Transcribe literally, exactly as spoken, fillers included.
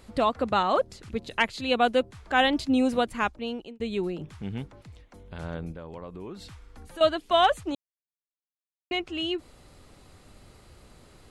talk about, which actually about the current news, what's happening in the U A E. Mm-hmm. And uh, what are those? So the first news, definitely